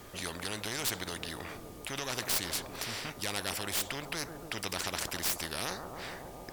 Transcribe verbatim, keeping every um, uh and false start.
ποιο είναι το είδος επιτοκίου και ούτω καθεξής. Για να καθοριστούν τούτα τα χαρακτηριστικά